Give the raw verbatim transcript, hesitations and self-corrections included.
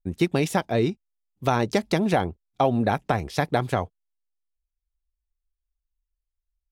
chiếc máy xắt ấy và chắc chắn rằng ông đã tàn sát đám rau.